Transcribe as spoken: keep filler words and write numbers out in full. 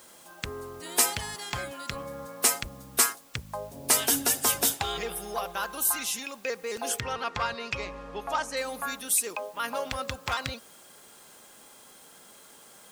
Revoada do sigilo, bebê, não explana pra ninguém. Vou fazer um vídeo seu, mas não mando pra ninguém.